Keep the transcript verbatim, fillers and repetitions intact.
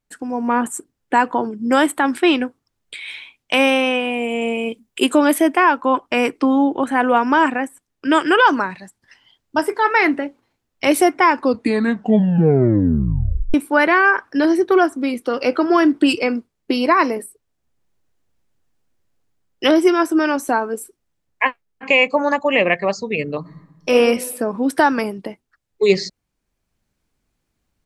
es como más taco, no es tan fino. Eh, y con ese taco, eh, tú, o sea, lo amarras, no, no lo amarras. Básicamente, ese taco tiene como, si fuera, no sé si tú lo has visto, es como en, pi- en pirales. No sé si más o menos sabes. Ah, que es como una culebra que va subiendo. Eso, justamente. Uy, eso